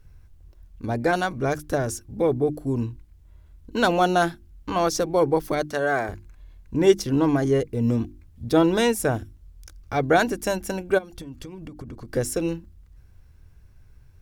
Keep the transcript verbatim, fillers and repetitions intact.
Magana Black Stars ball bokun na mwana na ose ball bofo atara nature no maye enum John Mensah abrante tenten gram tuntum dukuduku kesen